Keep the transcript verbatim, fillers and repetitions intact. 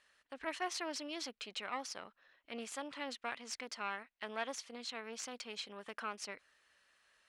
The professor was a music teacher also, and he sometimes brought his guitar and let us finish our recitation with a concert.